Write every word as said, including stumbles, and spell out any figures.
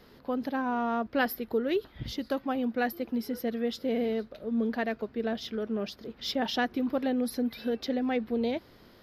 contra plasticului și tocmai în plastic ni se servește mâncarea copilașilor noștri. Și așa timpurile nu sunt cele mai bune.